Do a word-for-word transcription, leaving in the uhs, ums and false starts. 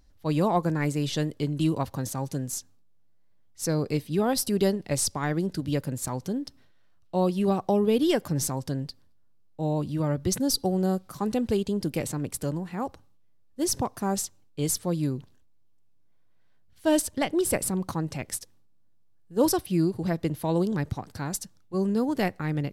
for your organization in lieu of consultants. So if you are a student aspiring to be a consultant, or you are already a consultant, or you are a business owner contemplating to get some external help, this podcast is for you. First, let me set some context. Those of you who have been following my podcast will know that I'm an